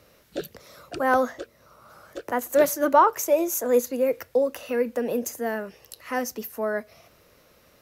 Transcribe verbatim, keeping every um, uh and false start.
Well, that's the rest of the boxes. At least we all carried them into the house before